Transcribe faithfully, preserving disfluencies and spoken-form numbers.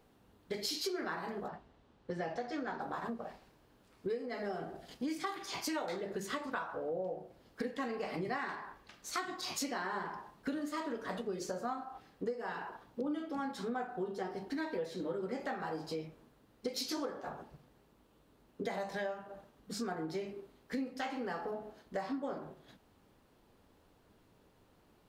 내 지침을 말하는 거야. 그래서 나 짜증나가 말한 거야. 왜냐면 이 사주 자체가 원래 그 사주라고. 그렇다는 게 아니라 사주 자체가 그런 사주를 가지고 있어서 내가 오 년 동안 정말 보이지 않게 편하게 열심히 노력을 했단 말이지. 이제 지쳐버렸다고. 이제 알아들어요? 무슨 말인지? 그러니 짜증나고 내가 한번